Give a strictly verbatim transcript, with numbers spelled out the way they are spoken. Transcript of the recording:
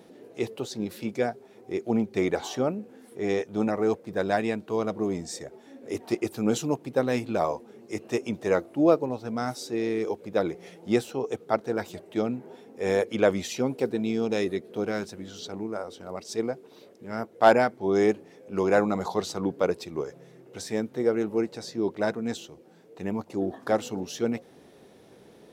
Esto significa eh, una integración eh, de una red hospitalaria en toda la provincia. Este, este no es un hospital aislado, este interactúa con los demás eh, hospitales y eso es parte de la gestión eh, y la visión que ha tenido la directora del Servicio de Salud, la señora Marcela, ¿ya? Para poder lograr una mejor salud para Chiloé. El presidente Gabriel Boric ha sido claro en eso, tenemos que buscar soluciones.